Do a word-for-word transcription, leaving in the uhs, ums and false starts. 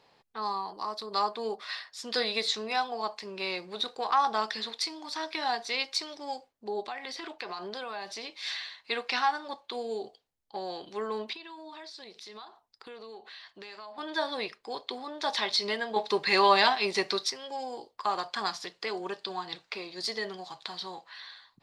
아 맞아. 나도 진짜 이게 중요한 것 같은 게 무조건 '아 나 계속 친구 사귀어야지. 친구 뭐 빨리 새롭게 만들어야지.' 이렇게 하는 것도 어 물론 필요할 수 있지만 그래도 내가 혼자서 있고 또 혼자 잘 지내는 법도 배워야 이제 또 친구가 나타났을 때 오랫동안 이렇게 유지되는 것 같아서